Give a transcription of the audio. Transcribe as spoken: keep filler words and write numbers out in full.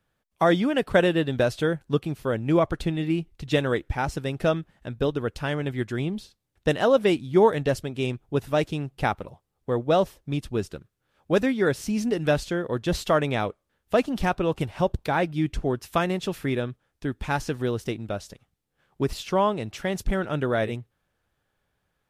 Are you an accredited investor looking for a new opportunity to generate passive income and build the retirement of your dreams? Then elevate your investment game with Viking Capital, where wealth meets wisdom. Whether you're a seasoned investor or just starting out, Viking Capital can help guide you towards financial freedom through passive real estate investing. With strong and transparent underwriting,